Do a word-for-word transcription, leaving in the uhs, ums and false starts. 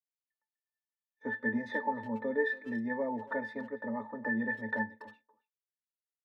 Su experiencia con los motores le lleva a buscar siempre trabajo en talleres mecánicos.